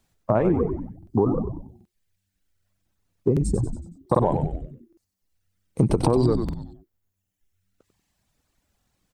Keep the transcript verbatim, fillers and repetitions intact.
ايوه بقول لك انسى. طبعا. انت بتهزر.